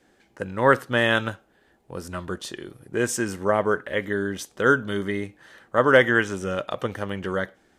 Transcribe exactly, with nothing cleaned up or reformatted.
The Northman was number two. This is Robert Eggers' third movie. Robert Eggers is an up-and-coming director.